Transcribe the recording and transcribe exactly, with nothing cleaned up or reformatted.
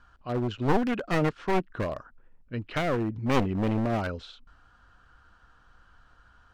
I was loaded on a freight car and carried many, many miles.